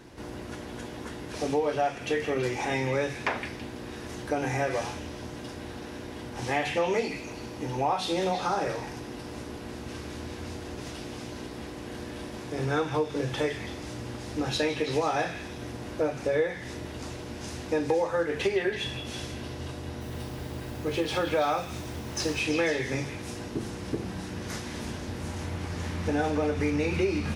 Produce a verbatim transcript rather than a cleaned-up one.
The boys I particularly hang with are going to have a, a national meet in Wauseon, Ohio. And I'm hoping to take my sainted wife up there and bore her to tears, which is her job since she married me. And I'm going to be knee deep